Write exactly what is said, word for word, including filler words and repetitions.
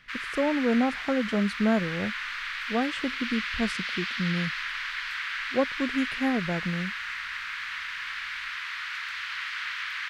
If Thorn were not Hallijohn's murderer, why should he be persecuting me? What would he care about me?